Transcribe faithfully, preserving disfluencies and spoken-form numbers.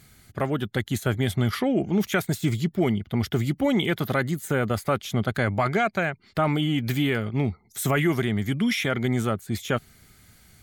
проводят такие совместные шоу, ну, в частности, в Японии, потому что в Японии эта традиция достаточно такая богатая. Там и две, ну, в свое время ведущие организации сейчас